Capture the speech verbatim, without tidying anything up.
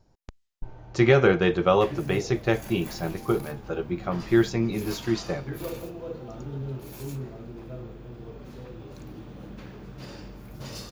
Together they developed the basic techniques and equipment that have become piercing industry standard.